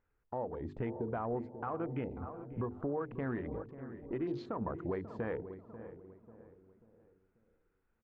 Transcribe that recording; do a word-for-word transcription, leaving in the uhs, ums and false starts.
Always take the vowels out of game before carrying it. It is so much weight saved.